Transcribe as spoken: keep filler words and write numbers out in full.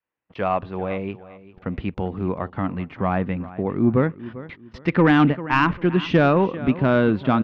jobs away from people who are currently driving for Uber. Stick around after the show because John